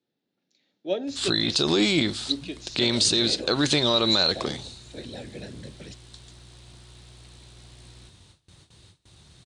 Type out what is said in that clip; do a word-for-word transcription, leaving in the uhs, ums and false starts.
Free to leave. The game saves everything automatically.